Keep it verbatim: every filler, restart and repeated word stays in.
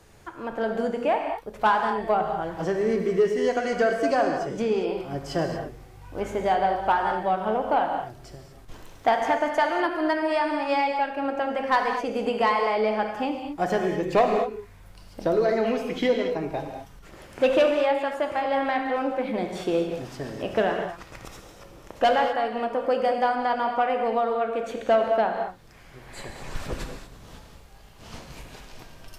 मतलब दूध के उत्पादन बढ़ रहल। अच्छा दीदी विदेशी जे कहली जर्सी गाय छै जी। अच्छा वैसे ज्यादा उत्पादन बढ़ रहल ओकर। अच्छा तो अच्छा तो चलो ना कुंदन भैया हम ये आई करके मतलब दिखा दे छी दीदी गाय लाइले हथिन। अच्छा दीदी चलो चलो आइए मुझ दिखिए ले तनका। देखिए भैया सबसे पहले हम एप्रोन पहने छिए। अच्छा एकरा कलर तक मतलब कोई गंदा उंदा ना पड़े, गोबर ओबर के छिटका उटका। अच्छा